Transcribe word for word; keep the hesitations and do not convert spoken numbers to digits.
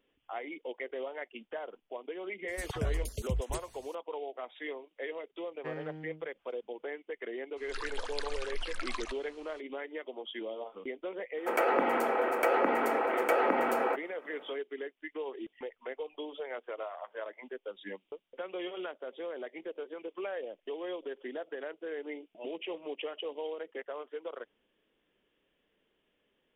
ahí o que te van a quitar. Cuando yo dije eso, ellos lo tomaron como una provocación. Ellos actúan de manera mm. siempre prepotente, creyendo que ellos tienen todos los derechos y que tú eres una alimaña como ciudadano. Y entonces ellos opinan que soy epiléptico y me, me conducen hacia la, hacia la quinta estación. Estando yo en la estación, en la quinta estación de Playa, yo veo desfilar delante de mí muchos muchachos jóvenes que estaban siendo arrestados